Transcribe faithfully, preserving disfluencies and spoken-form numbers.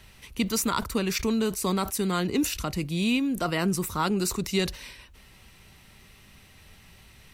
gibt es eine Aktuelle Stunde zur nationalen Impfstrategie. Da werden so Fragen diskutiert.